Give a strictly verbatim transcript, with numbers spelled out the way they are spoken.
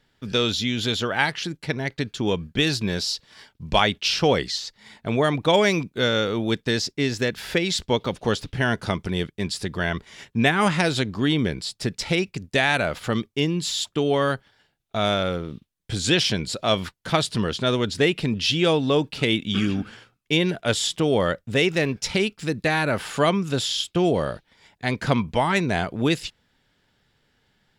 those users are actually connected to a business by choice. And where I'm going uh, with this is that Facebook, of course, the parent company of Instagram, now has agreements to take data from in-store uh, positions of customers. In other words, they can geolocate you in a store. They then take the data from the store and combine that with